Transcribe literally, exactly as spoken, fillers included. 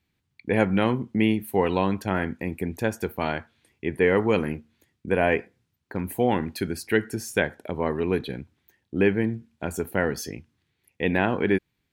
They have known me for a long time and can testify, if they are willing, that I conform to the strictest sect of our religion, living as a Pharisee. And now it is